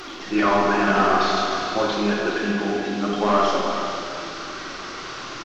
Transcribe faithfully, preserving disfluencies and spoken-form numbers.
The old man asked, pointing at the people in the plaza.